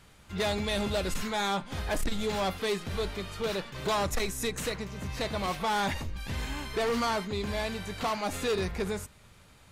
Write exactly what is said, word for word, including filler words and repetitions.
Young man who love to smile. I see you on Facebook and Twitter. Gonna take six seconds just to check on my vibe. That reminds me, man, I need to call my city, cause it's